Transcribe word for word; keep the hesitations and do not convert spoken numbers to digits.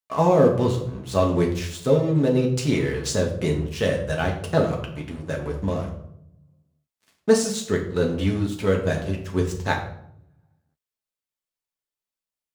Our bosoms on which so many tears have been shed that I cannot bedew them with mine. Missus Strickland used her advantage with tact.